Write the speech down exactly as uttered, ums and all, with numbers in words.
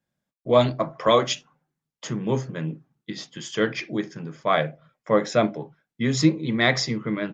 One approach to movement is to search within the file, for example, using Emacs increment